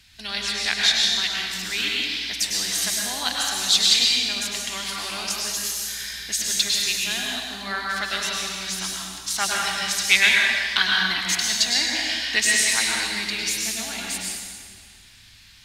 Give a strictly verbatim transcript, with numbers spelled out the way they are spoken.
The noise reduction in Lightroom three, it's really simple. So as you're taking those indoor photos this, this winter season, or for those of you in the southern hemisphere um, next winter, this is how you reduce the noise.